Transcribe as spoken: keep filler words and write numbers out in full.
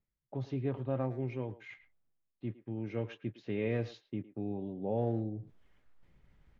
consiga rodar alguns jogos, tipo jogos tipo C S, tipo LoL.